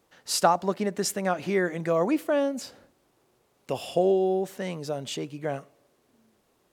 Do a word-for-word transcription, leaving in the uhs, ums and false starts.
Stop looking at this thing out here and go, are we friends? The whole thing's on shaky ground.